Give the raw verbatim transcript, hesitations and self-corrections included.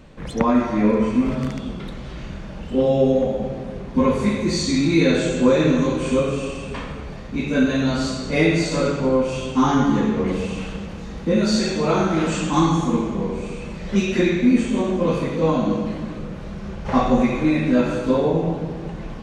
Ο Άγιος μας, ο προφήτης Ηλίας ο ένδοξος ήταν ένας ένσαρκος άγγελος, ένας εκουράνιος άνθρωπος, η κρυπής των προφητών. Αποδεικνύεται αυτό